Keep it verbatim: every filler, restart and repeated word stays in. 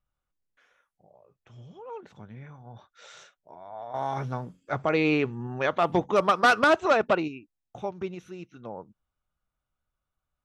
あ、どうなんですかね。ああ、なんやっぱり、うんやっぱ僕はま、ま、まずはやっぱりコンビニスイーツの